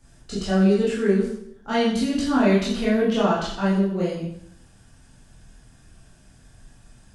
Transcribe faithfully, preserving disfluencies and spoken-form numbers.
To tell you the truth, I am too tired to care a jot either way.